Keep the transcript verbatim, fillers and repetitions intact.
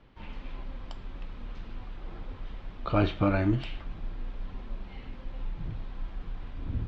Kaç paraymış?